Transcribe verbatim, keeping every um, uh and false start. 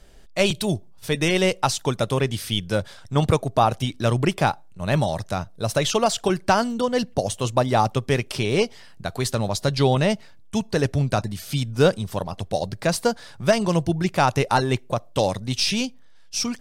Ehi tu, fedele ascoltatore di Feed, non preoccuparti, la rubrica non è morta, la stai solo ascoltando nel posto sbagliato, perché da questa nuova stagione tutte le puntate di Feed in formato podcast vengono pubblicate alle quattordici sul